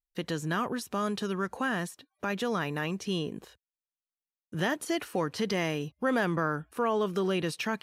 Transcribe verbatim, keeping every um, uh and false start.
if it does not respond to the request by July nineteenth. That's it for today. Remember, for all of the latest truck